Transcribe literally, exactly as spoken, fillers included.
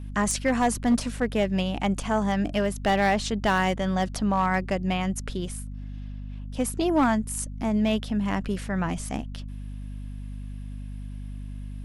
Ask your husband to forgive me, and tell him it was better I should die than live to mar a good man's peace. Kiss me once, and make him happy for my sake."